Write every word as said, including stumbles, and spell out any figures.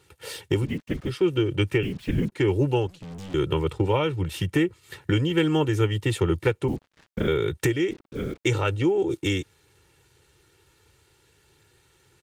Et vous dites quelque chose de, de terrible. C'est Luc Rouban qui dit euh, dans votre ouvrage, vous le citez, le nivellement des invités sur le plateau euh, télé euh, et radio est